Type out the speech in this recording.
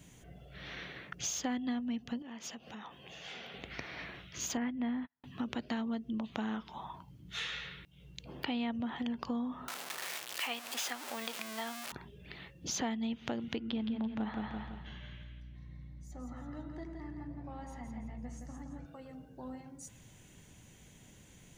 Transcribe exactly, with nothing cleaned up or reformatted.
Sana may pag-asa pa. Sana mapatawad mo pa ako. Kaya mahal ko, kahit isang ulit lang, sana'y pagbigyan mo pa. So hanggang doon lamang po. Sana nagustuhan niyo po yung poems